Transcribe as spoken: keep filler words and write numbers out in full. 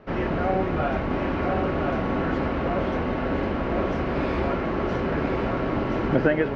The thing is,